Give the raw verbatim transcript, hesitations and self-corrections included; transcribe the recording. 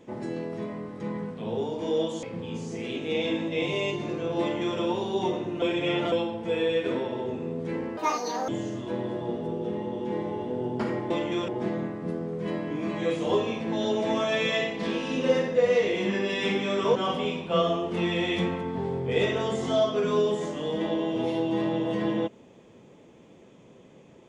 Todos y sin el negro lloró negro pero yo soy como el chile verde llorona picante pero sabroso.